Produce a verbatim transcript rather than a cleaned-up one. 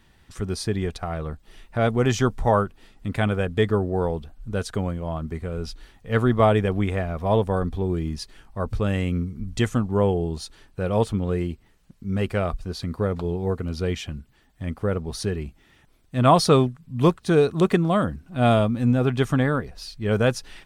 for the city of Tyler? How, what is your part in kind of that bigger world that's going on? Because everybody that we have, all of our employees, are playing different roles that ultimately make up this incredible organization, incredible city. And also look to look and learn um, in other different areas. You know, that's